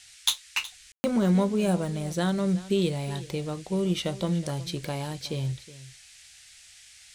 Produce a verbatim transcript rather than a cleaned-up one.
Tiimu emwe obu yaaba nezaana omupiira yateeba gooro ishatu omu dakiika ya kyenda.